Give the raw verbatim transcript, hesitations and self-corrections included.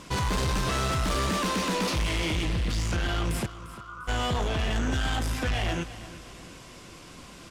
Keep some